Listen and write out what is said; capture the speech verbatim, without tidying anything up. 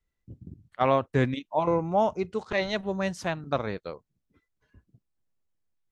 Kalau Dani Olmo itu kayaknya pemain center itu.